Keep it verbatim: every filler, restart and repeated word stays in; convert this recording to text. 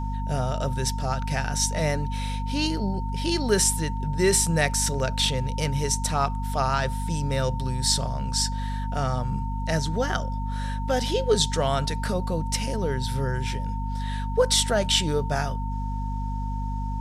uh, of this podcast, and he he listed this next selection in his top five female blues songs um, as well. But he was drawn to Koko Taylor's version. What strikes you about